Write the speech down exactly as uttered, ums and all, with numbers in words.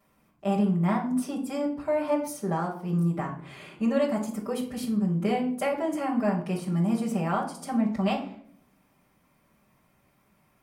에릭남 치즈 Perhaps Love입니다. 이 노래 같이 듣고 싶으신 분들 짧은 사연과 함께 주문해주세요. 추첨을 통해